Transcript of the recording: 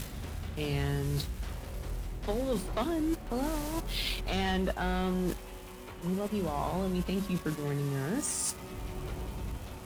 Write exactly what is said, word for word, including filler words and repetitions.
and full of fun. Hello. And um, we love you all, and we thank you for joining us.